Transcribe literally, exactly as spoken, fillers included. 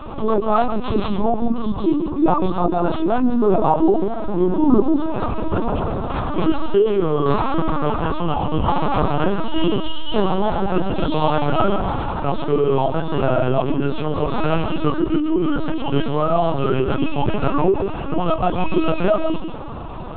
Parce que en fait la, l'organisation commerciale qui s'occupe de tous les joueurs, les habitants des tableaux, on n'a pas grand chose à faire.